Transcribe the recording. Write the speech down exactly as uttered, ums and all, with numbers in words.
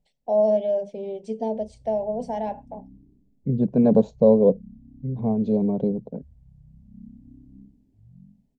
और फिर जितना बचता होगा वो सारा आपका। जितने बचता होगा। हाँ जी, हमारे होता है।